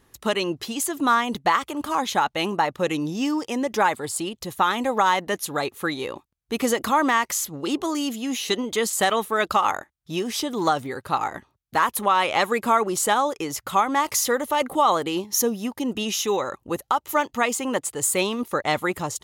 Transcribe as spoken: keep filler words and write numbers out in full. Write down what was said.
Putting peace of mind back in car shopping by putting you in the driver's seat to find a ride that's right for you. Because at CarMax, we believe you shouldn't just settle for a car. You should love your car. That's why every car we sell is CarMax certified quality, so you can be sure with upfront pricing that's the same for every customer.